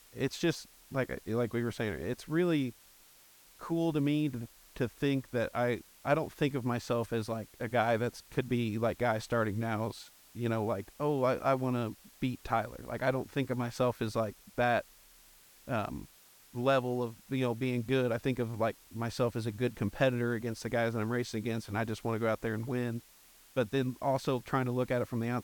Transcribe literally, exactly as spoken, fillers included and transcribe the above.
it's just like like we were saying, it's really cool to me to, to think that I I don't think of myself as like a guy that's could be like guys starting now's, you know, like, oh, I, I want to beat Tyler. Like, I don't think of myself as like that um, level of, you know, being good. I think of like myself as a good competitor against the guys that I'm racing against, and I just want to go out there and win. But then also trying to look at it from the